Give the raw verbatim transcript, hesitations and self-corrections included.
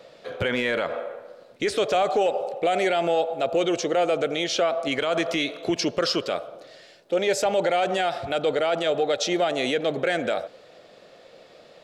premijera. Isto tako planiramo na području grada Drniša i graditi kuću pršuta. To nije samo gradnja, nadogradnja, obogaćivanje jednog brenda.